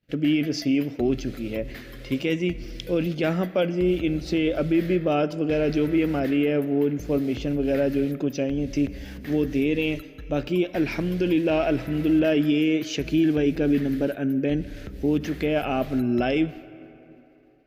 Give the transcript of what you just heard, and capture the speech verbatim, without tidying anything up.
भी रिसीव हो चुकी है, ठीक है जी। और यहाँ पर जी इनसे अभी भी बात वगैरह जो भी हमारी है वो इन्फॉर्मेशन वगैरह जो इनको चाहिए थी वो दे रहे हैं। बाकी अल्हम्दुलिल्लाह अल्हम्दुलिल्लाह ये शकील भाई का भी नंबर अनबैन हो चुका है। आप लाइव